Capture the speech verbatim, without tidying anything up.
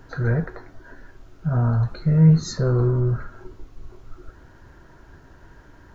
correct. Uh, okay, so